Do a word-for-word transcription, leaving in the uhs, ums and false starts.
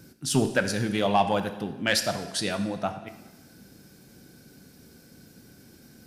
suhteellisen hyvin ollaan voitettu mestaruuksia ja muuta.